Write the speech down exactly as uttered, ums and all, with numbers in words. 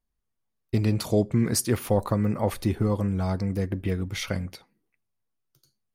In den Tropen ist ihr Vorkommen auf die höheren Lagen der Gebirge beschränkt.